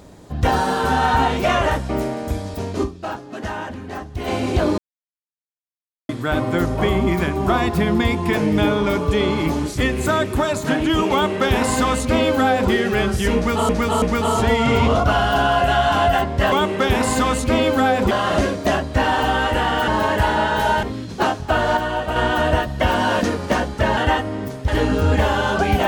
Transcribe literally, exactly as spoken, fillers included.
Rather be than write and make a melody. It's our quest to do our best, so stay right here and you will, will, will see. Our best, so stay right here.